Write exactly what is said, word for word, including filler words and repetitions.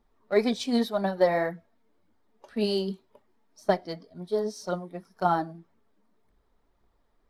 or you can choose one of their pre-selected images. So I'm going to click on